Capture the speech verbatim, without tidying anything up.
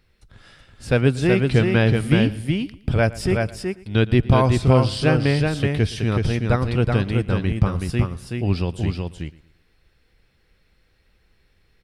Ça veut dire, ça veut que, dire ma, que vie ma vie pratique, pratique ne dépassera jamais, jamais ce que je suis en train d'entretenir dans mes pensées, pensées aujourd'hui. aujourd'hui.